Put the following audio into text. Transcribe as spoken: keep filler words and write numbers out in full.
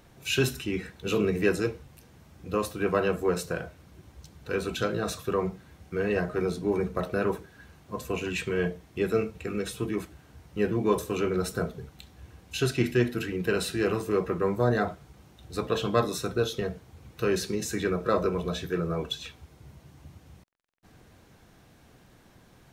wszystkich żądnych wiedzy do studiowania w W S T E. To jest uczelnia, z którą my, jako jeden z głównych partnerów, otworzyliśmy jeden kierunek studiów, niedługo otworzymy następny. Wszystkich tych, których interesuje rozwój oprogramowania, zapraszam bardzo serdecznie. To jest miejsce, gdzie naprawdę można się wiele nauczyć.